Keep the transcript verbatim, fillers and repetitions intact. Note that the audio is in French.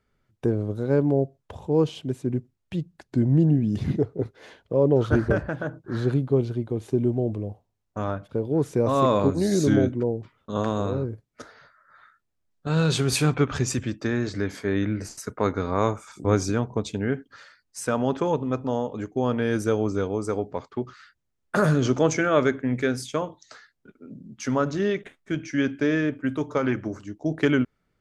T'es vraiment proche, mais c'est le pic de minuit. Oh non, je rigole. Je rigole, je rigole. C'est le Mont Blanc. Ouais. Frérot, c'est assez Oh, connu, le Mont zut. Blanc. Ah. Ouais. Ah, je me suis un peu précipité, je l'ai fait, il, c'est pas grave. Vas-y, on continue. C'est à mon tour maintenant. Du coup, on est zéro zéro zéro partout. Je continue avec une question. Tu m'as dit que tu étais plutôt calé bouffe. Du coup, quel est